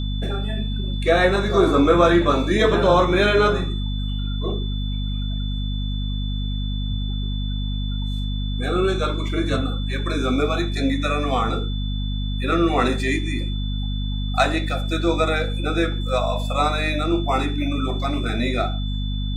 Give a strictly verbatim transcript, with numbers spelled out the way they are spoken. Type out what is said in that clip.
क्या इन्हां दी कोई जिम्मेवारी बनती है बतौर मेयर इन्हां दी? मैं उन्होंने गल कुछ नहीं चाहना, ये अपनी जिम्मेवारी चंगी तरह निभाण, इन्हां नूं निभाणी चाहिए है। अज एक हफ्ते तो अगर इन्हां दे अफसरां ने इन्हां नूं पानी पीण नूं लोकां नूं है नहीं गा,